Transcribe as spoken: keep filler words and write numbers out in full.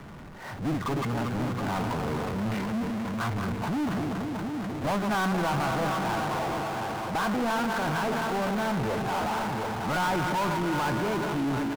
Discorso Moznámira Hazestály, Babiánka najskôr nám vedala, vraj pozýva deti